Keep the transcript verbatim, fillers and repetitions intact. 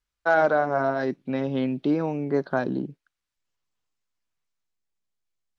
आ रहा, इतने हिंट ही होंगे खाली।